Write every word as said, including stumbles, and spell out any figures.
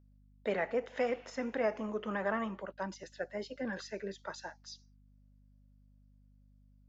Per aquest fet sempre ha tingut una gran importància estratègica en els segles passats.